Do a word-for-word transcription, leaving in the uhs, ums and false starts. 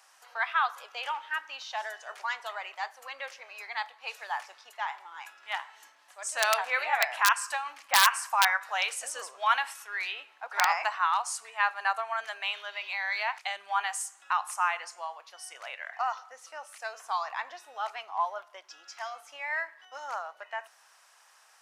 For a house, if they don't have these shutters or blinds already, that's a window treatment. You're gonna have to pay for that, so keep that in mind. Yeah. What so we here, here we have a cast stone gas fireplace. This Ooh. is one of three okay. throughout the house. We have another one in the main living area and one is outside as well, which you'll see later. Oh, this feels so solid. I'm just loving all of the details here. Ugh, but that's